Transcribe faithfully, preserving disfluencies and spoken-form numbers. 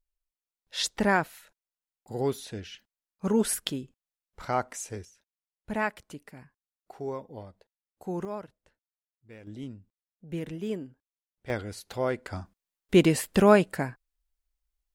Штраф. Russisch. Русский. Praxis. Практика. Kurort. Курорт. Berlin. Берлин. Perestroika. Перестройка.